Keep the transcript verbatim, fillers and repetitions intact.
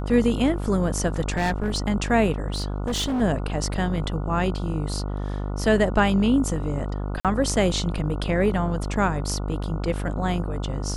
Through the influence of the trappers and traders, the Chinook has come into wide use, so that by means of it, conversation can be carried on with tribes speaking different languages.